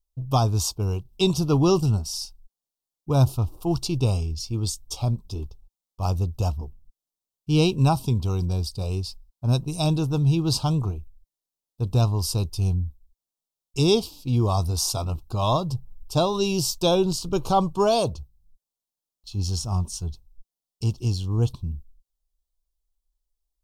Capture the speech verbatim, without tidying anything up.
by the Spirit into the wilderness, where for forty days he was tempted by the devil. He ate nothing during those days, and at the end of them he was hungry. The devil said to him, "If you are the Son of God, tell these stones to become bread." Jesus answered, "It is written,